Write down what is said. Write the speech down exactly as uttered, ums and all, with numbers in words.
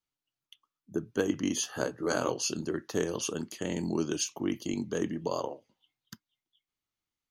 The babies had rattles in their tails and came with a squeaking baby bottle.